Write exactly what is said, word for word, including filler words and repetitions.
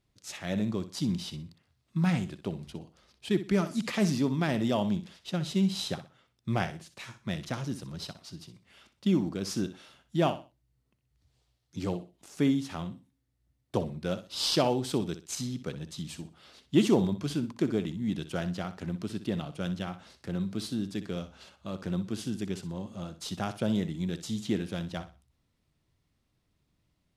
才能够进行卖的动作。所以不要一开始就卖的要命，像先想买他买家是怎么想事情。第五个是要有非常懂得销售的基本的技术。也许我们不是各个领域的专家，可能不是电脑专家，可能不是这个呃，可能不是这个什么呃其他专业领域的机械的专家，